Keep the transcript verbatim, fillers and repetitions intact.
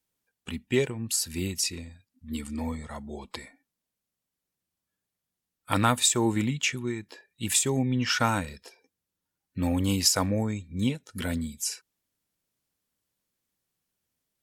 при первом свете дневной работы. Она все увеличивает и все уменьшает, но у ней самой нет границ.